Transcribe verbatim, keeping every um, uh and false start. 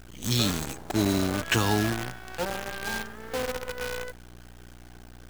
一孤舟。